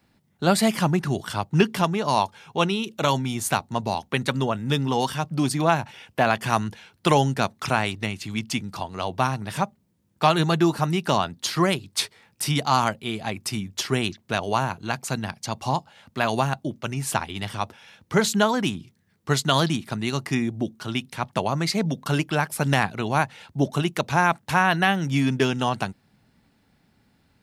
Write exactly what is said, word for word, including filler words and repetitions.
แล้วใช้คำไม่ถูกครับนึกคำไม่ออกวันนี้เรามีศัพท์มาบอกเป็นจำนวนหนึ่งโลครับดูซิว่าแต่ละคำตรงกับใครในชีวิตจริงของเราบ้างนะครับก่อนอื่นมาดูคำนี้ก่อน trait T R A I T trait แปลว่าลักษณะเฉพาะแปลว่าอุปนิสัยนะครับ personality personality คำนี้ก็คือบุคลิกครับแต่ว่าไม่ใช่บุคลิกลักษณะหรือว่าบุคลิกภาพท่านั่งยืนเดินนอนต่าง